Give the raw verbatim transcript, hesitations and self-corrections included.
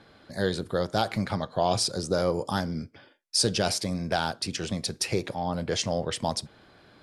areas of growth, that can come across as though I'm suggesting that teachers need to take on additional responsibility.